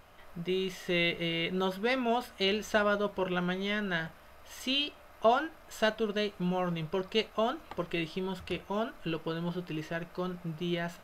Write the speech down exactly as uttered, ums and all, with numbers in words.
Dice, eh, nos vemos el sábado por la mañana. Sí, on Saturday morning. ¿Por qué on? Porque dijimos que on lo podemos utilizar con días